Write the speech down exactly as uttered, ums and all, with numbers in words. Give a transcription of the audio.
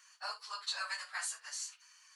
Oak looked over the precipice.